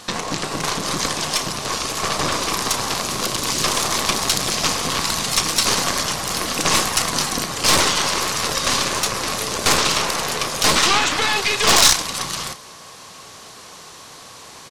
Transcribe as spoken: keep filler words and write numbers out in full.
Flashbang идет!